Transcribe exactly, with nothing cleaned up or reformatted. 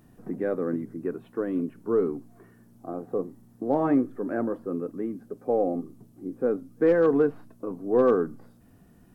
together, and you can get a strange brew. Uh, so lines from Emerson that leads the poem. He says, "Bare list of words,